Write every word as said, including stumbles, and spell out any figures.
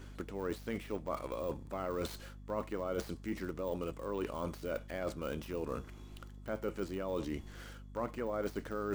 respiratory syncytial virus, bronchiolitis, and future development of early onset asthma in children. Pathophysiology. Bronchiolitis occurs